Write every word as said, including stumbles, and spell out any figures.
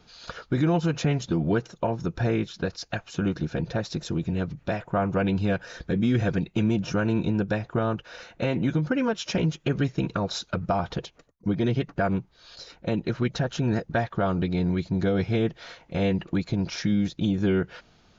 We can also change the width of the page. That's absolutely fantastic. So we can have a background running here. Maybe you have an image running in the background, and you can pretty much change everything else about it. We're going to hit done, and if we're touching that background again, we can go ahead and we can choose either